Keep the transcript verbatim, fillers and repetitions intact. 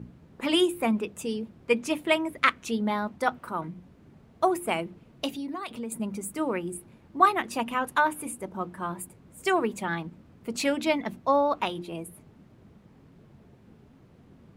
please send it to the giflings at gmail dot com. Also, if you like listening to stories, why not check out our sister podcast, Storytime, for children of all ages.